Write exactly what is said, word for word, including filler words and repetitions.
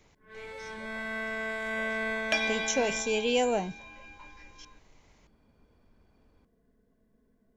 Ты че, охерела?